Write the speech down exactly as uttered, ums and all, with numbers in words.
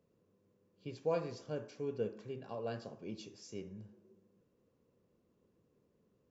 His voice is heard through the clean outlines of each scene.